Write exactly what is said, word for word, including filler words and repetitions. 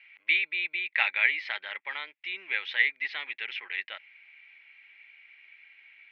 बी बी बी कागाळी सादारणपणान तीन वेवसायीक दिसां भितर सोडयतात.